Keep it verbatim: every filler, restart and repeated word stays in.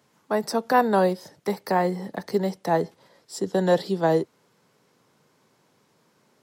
Faint o gannoedd, degau ac unedau sydd yn y rhifau?